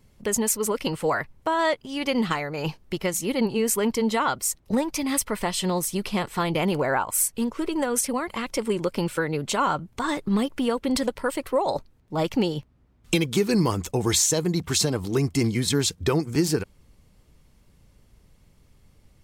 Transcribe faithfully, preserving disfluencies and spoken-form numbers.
business was looking for. But you didn't hire me because you didn't use LinkedIn Jobs. LinkedIn has professionals you can't find anywhere else, including those who aren't actively looking for a new job, but might be open to the perfect role, like me. In a given month, over seventy percent of LinkedIn users don't visit